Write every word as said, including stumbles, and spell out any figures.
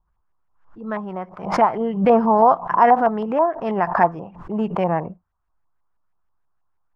Imagínate, o sea, dejó a la familia en la calle, literal.